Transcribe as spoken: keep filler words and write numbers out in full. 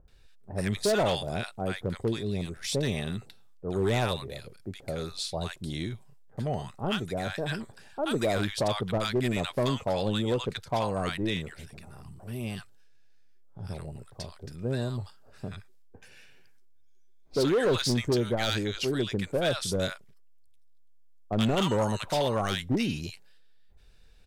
Having said all that, I completely understand the reality of it because, like you, come on, I'm the guy. I'm, I'm the guy who's talked about getting a phone call and you look at the caller I D and you're thinking, oh man, I don't want to talk to them. So you're listening to a guy who has really confessed that a number on a caller I D